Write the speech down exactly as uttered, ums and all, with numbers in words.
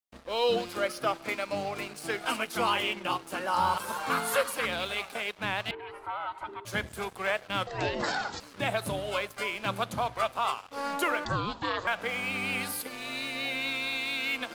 All dressed up in a morning suit, and we're trying not to laugh. Sincerely, caveman. Trip to Gretna. There's always been a photographer to record the happy scene.